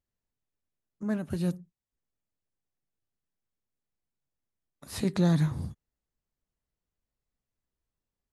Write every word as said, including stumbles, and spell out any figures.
Bueno, pues yo, sí, claro.